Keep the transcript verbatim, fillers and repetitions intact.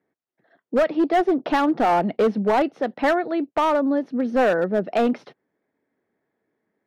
What he doesn't count on is White's apparently bottomless reserve of angst